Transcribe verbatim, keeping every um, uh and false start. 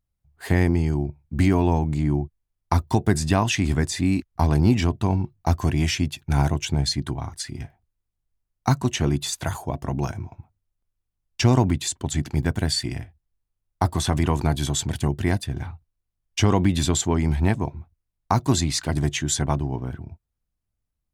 chémiu, biológiu a kopec ďalších vecí, ale nič o tom, ako riešiť náročné situácie. Ako čeliť strachu a problémom. Čo robiť s pocitmi depresie? Ako sa vyrovnať so smrťou priateľa? Čo robiť so svojím hnevom? Ako získať väčšiu sebadôveru?